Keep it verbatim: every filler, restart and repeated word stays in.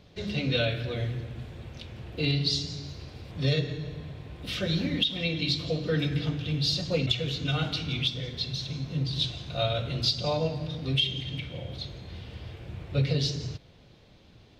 The thing that I've learned is that for years, many of these coal burning companies simply chose not to use their existing ins uh, installed pollution controls because